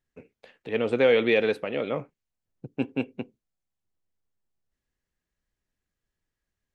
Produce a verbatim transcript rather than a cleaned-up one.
Entonces no se te vaya a olvidar el español, ¿no?